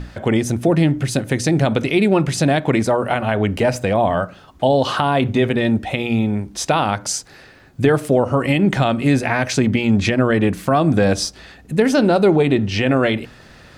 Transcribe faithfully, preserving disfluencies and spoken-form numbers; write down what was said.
equities and fourteen percent fixed income, but the eighty-one percent equities are, and I would guess they are, all high dividend paying stocks. Therefore, her income is actually being generated from this. There's another way to generate